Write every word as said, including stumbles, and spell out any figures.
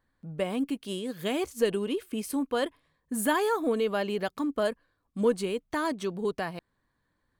Bank کی غیر ضروری فیسوں پر ضائع ہونے والی رقم پر مجھے تعجب ہوتا ہے۔